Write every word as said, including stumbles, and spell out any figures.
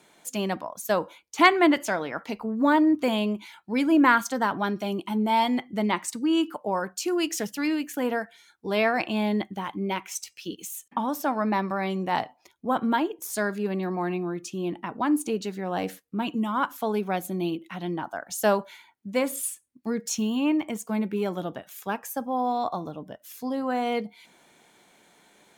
sustainable. So ten minutes earlier, pick one thing, really master that one thing. And then the next week or two weeks or three weeks later, layer in that next piece. Also remembering that what might serve you in your morning routine at one stage of your life might not fully resonate at another. So this routine is going to be a little bit flexible, a little bit fluid.